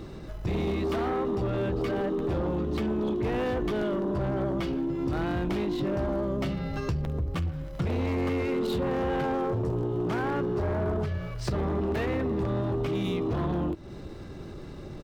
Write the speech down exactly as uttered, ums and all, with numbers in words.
These are words that go together well, my Michelle. Michelle, my belle, Sunday moon keep on.